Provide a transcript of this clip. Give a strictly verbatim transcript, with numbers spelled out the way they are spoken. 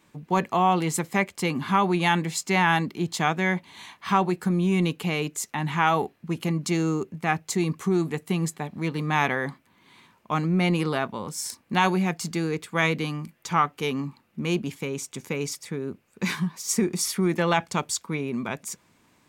what all is affecting how we understand each other, how we communicate, and how we can do that to improve the things that really matter on many levels. Now we have to do it writing, talking, maybe face-to-face through through the laptop screen, but